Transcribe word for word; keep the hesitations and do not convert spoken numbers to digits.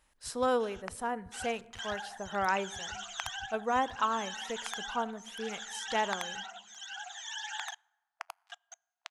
Slowly the sun sank towards the horizon, a red eye fixed upon the phoenix steadily.